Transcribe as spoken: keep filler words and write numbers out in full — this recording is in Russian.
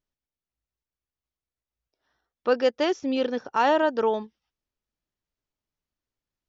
пгт смирных аэродром